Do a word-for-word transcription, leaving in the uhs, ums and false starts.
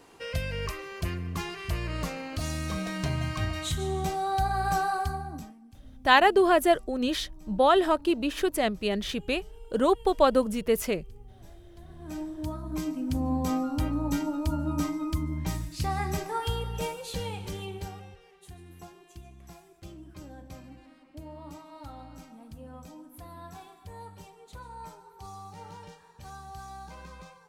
তারা দুহাজার উনিশ বল হকি বিশ্ব চ্যাম্পিয়নশিপে রৌপ্য পদক জিতেছে।